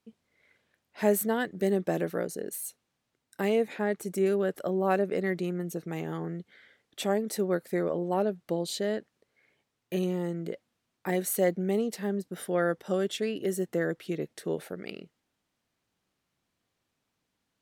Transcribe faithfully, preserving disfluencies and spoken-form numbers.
has not been a bed of roses. I have had to deal with a lot of inner demons of my own, trying to work through a lot of bullshit, and I've said many times before, poetry is a therapeutic tool for me.